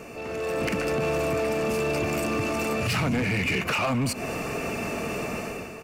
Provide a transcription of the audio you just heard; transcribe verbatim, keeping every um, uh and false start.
자네에게 감사.